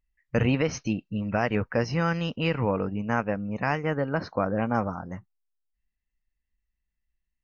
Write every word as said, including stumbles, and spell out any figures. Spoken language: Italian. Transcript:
Rivestì in varie occasioni il ruolo di nave ammiraglia della squadra navale.